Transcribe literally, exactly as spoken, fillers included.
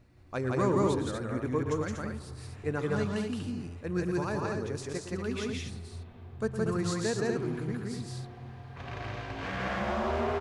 I arose and argued about trifles, in a high key and with violent gesticulations, but the noise steadily increased.